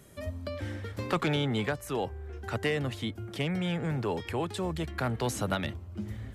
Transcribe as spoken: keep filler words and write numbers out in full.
特ににがつを家庭の日県民運動協調月間と定め、